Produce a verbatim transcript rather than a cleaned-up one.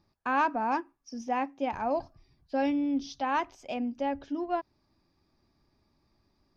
Aber, so sagt er auch, sollen Staatsämter kluger